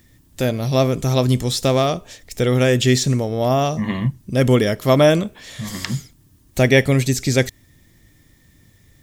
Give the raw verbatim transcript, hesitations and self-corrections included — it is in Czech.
ten hlav, ta hlavní postava, kterou hraje Jason Momoa, mm-hmm. neboli Aquaman, mm-hmm. tak jak on vždycky zak...